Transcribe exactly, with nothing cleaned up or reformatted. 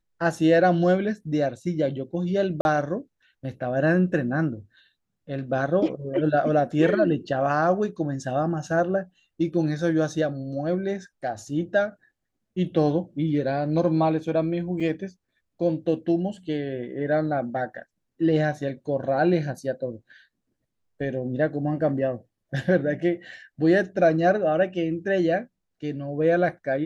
Así eran muebles de arcilla. Yo cogía el barro, me estaba era entrenando. El barro o la, o la tierra, le echaba agua y comenzaba a amasarla y con eso yo hacía muebles, casita y todo. Y era normal, eso eran mis juguetes con totumos que eran las vacas. Les hacía el corral, les hacía todo. Pero mira cómo han cambiado. La verdad que voy a extrañar ahora que entre allá, que no vea las calles